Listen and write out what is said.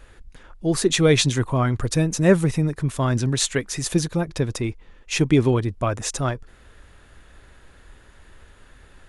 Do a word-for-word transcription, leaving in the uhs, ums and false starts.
All situations requiring pretense and everything that confines and restricts his physical activity should be avoided by this type.